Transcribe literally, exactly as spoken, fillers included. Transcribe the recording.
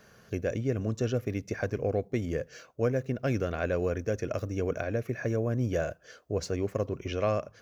الغذائية المنتجة في الاتحاد الأوروبي، ولكن أيضا على واردات الأغذية والأعلاف الحيوانية. وسيفرض الإجراء